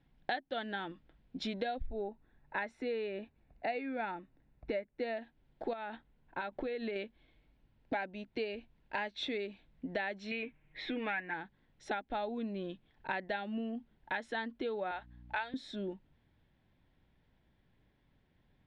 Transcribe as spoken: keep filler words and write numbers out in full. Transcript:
Etɔ nam, dzideƒo, aseye, eyram, tete, kwa, akɔeʋle, kpabite, atroe, dadzi, sumana, sapawuni, adamu, asantewa, ansu.